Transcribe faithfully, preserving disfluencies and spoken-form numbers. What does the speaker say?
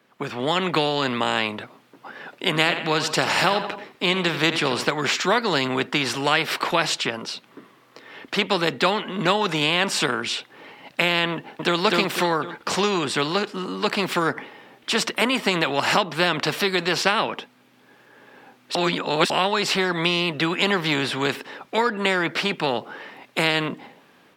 with one goal in mind, and that was to help individuals that were struggling with these life questions, people that don't know the answers, and they're looking for clues or lo- looking for just anything that will help them to figure this out. So you always hear me do interviews with ordinary people, and